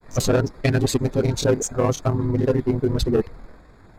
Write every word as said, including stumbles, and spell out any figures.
A sudden energy signature inside draws a military team to investigate.